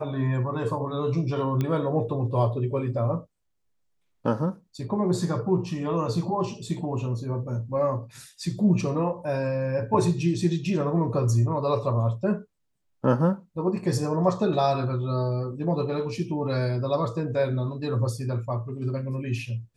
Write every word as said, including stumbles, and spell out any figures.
vorrei, fa- vorrei raggiungere un livello molto molto alto di qualità. Ah, Siccome questi cappucci allora si, cuoci- si cuociono, sì, vabbè, ma si cuciono eh, e poi si, gi- si rigirano come un calzino, no, dall'altra parte. ah. Dopodiché si devono martellare per, eh, di modo che le cuciture dalla parte interna non diano fastidio al fatto, quindi vengono lisce.